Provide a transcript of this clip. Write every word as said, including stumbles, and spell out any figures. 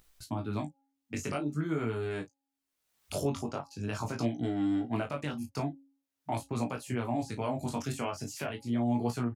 à deux ans. Mais c'était pas non plus euh, trop trop tard. C'est-à-dire qu'en fait, on on, on n'a pas perdu de temps en se posant pas dessus avant. On s'est vraiment concentré sur satisfaire les clients, grossir le